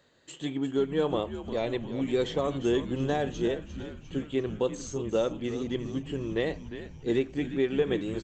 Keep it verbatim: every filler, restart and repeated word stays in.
üstü gibi görünüyor ama yani bu yaşandığı günlerce Türkiye'nin batısında bir ilim bütününe elektrik verilemedi.